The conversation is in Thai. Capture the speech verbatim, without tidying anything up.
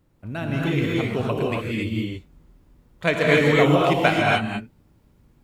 หน้านี้ก็เห็นทำตัวปกติดีใครจะไปรู้เราว่าคิดแบบนั้น